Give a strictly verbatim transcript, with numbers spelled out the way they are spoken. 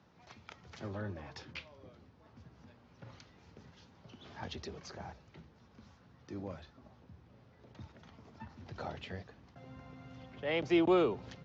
I learned that. How'd you do it, Scott? Do what? The card trick. James E. Wu.